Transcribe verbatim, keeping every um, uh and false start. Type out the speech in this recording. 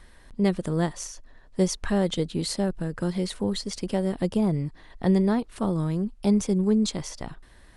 Nevertheless, this perjured usurper got his forces together again, and the night following entered Winchester.